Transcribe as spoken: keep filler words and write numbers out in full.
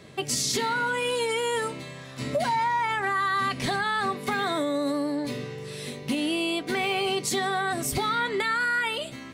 Show you where I come from. Give me just one night